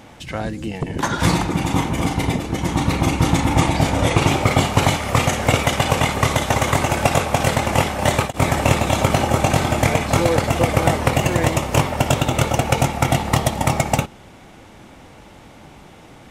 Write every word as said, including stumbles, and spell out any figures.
Let's try it again.